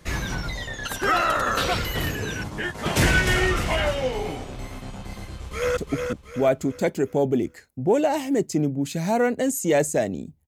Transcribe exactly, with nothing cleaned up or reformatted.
Wato Third Republic. Bola Ahmed Tinubu shahararren ɗan siyasa ne